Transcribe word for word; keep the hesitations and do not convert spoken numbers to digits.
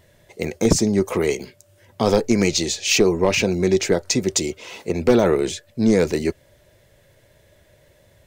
In eastern Ukraine, other images show Russian military activity in Belarus near the Ukraine.